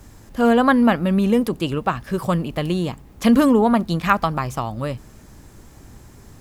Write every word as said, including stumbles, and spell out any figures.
เธอแล้วมันมันมีเรื่องจุกจิกหรือเปล่าคือคนอิตาลีอ่ะฉันเพิ่งรู้ว่ามันกินข้าวตอนบ่ายสองเว้ย